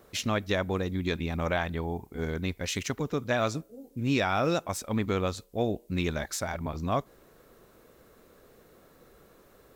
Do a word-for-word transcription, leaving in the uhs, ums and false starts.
és nagyjából egy ugyanilyen arányú népességcsoportot, de az Nial, az, amiből az O'Neillek származnak,